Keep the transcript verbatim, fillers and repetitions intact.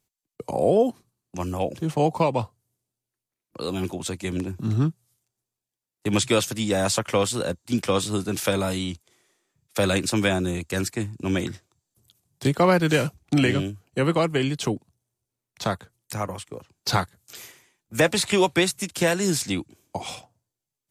Jo. Hvornår? Det forekommer. Jeg ved, man er god til at gemme det. Mm-hmm. Det er måske også, fordi jeg er så klodset, at din klodsethed, den falder, i, falder ind som værende ganske normal. Det kan godt være, det der. Den ligger. Mm. Jeg vil godt vælge to. Tak. Det har du også gjort. Tak. Hvad beskriver bedst dit kærlighedsliv? Åh. Oh.